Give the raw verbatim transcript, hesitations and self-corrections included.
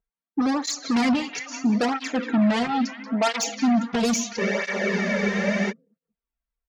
Most medics don't recommend wasting blister.